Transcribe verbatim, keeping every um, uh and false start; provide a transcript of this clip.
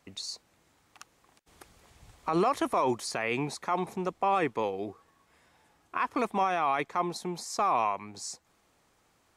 A lot of old sayings come from the Bible. Apple of my eye comes from Psalms.